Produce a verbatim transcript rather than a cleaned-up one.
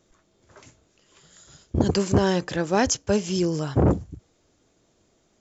надувная кровать повилло